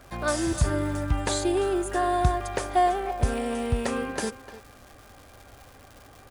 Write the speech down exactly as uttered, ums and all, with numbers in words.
until she's got her